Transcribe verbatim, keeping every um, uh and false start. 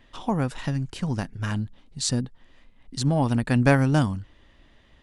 horror of having killed that man, he said, is more than I can bear alone.